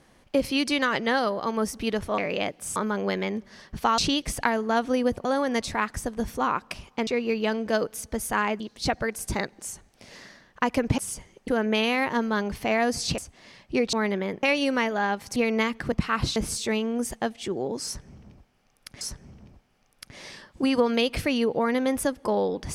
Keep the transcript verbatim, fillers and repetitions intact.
If you do not know, O most beautiful chariots among women, fall cheeks are lovely with willow in the tracks of the flock, and your young goats beside shepherds' tents. I compare to a mare among Pharaoh's chariots, your ornament. Bear you, my love, to your neck with passionate strings of jewels. We will make for you ornaments of gold,